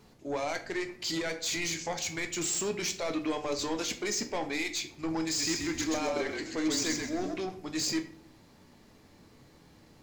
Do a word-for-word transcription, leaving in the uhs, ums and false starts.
o Acre, que atinge fortemente o sul do estado do Amazonas, principalmente no município de Labra, que foi o segundo município